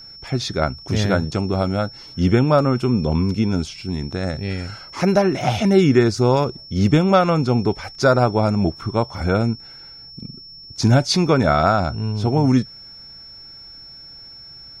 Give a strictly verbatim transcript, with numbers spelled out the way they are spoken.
팔 시간, 구 시간 예. 이 정도 하면 이백만 원을 좀 넘기는 수준인데 예. 한 달 내내 일해서 이백만 원 정도 받자라고 하는 목표가 과연 지나친 거냐. 음. 저건 우리